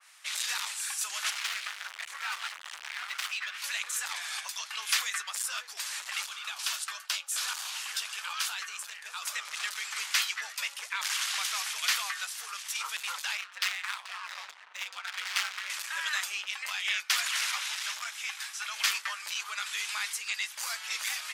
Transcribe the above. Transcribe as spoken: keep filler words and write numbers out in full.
So I don't out the team and flex out. I've got no squares in my circle. Anybody that wants got X out. Check it outside, they step it out. Step in the ring with me, you won't make it out. My dog got a dog that's full of teeth and he's dying to let it out. They wanna be working. Them and I hating, but it ain't working. I put the work in, so don't hate on me when I'm doing my thing and it's working.